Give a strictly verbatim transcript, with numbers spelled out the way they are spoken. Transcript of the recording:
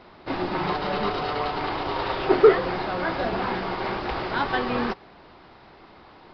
Nakapalin.